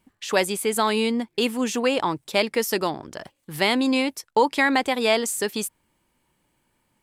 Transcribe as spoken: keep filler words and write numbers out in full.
Choisissez-en une et vous jouez en quelques secondes. vingt minutes, aucun matériel sophistiqué.